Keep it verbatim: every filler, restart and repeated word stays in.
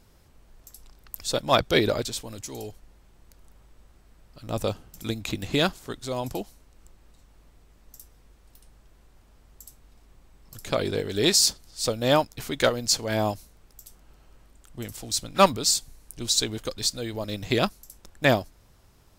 So it might be that I just want to draw another link in here, for example. Okay, there it is. So now if we go into our reinforcement numbers, you'll see we've got this new one in here. Now